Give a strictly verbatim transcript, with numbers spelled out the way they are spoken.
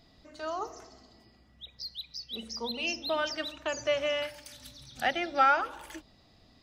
बच्चों इसको भी एक बॉल गिफ्ट करते हैं। अरे वाह,